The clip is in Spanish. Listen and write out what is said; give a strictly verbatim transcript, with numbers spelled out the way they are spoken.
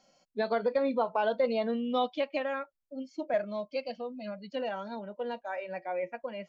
Me acuerdo que mi papá lo tenía en un Nokia que era un super Nokia, que eso, mejor dicho, le daban a uno con la, ca- en la cabeza con